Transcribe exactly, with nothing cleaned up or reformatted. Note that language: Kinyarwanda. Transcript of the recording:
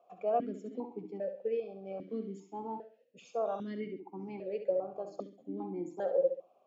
bigaragaza ko kugera kuri iyi ntego bisaba ishoramari rikomeye muri gahunda zo kuboneza urubyaro.